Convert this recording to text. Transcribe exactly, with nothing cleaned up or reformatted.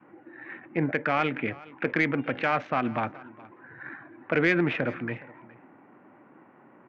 इंतकाल के तकरीबन पचास साल बाद परवेज़ मुशर्रफ ने